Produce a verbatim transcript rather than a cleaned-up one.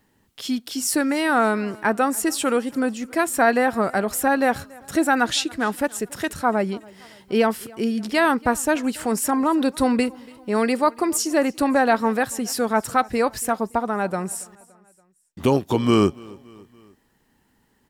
qui, qui se met euh, à danser sur le rythme du ska. Ça a l'air, euh, alors ça a l'air très anarchique, mais en fait c'est très travaillé. Et, en, et il y a un passage où ils font semblant de tomber, et on les voit comme s'ils allaient tomber à la renverse, et ils se rattrapent, et hop, ça repart dans la danse. Donc comme, euh,